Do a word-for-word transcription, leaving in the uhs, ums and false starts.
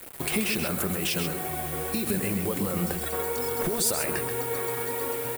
Location information, even in woodland. Poolside.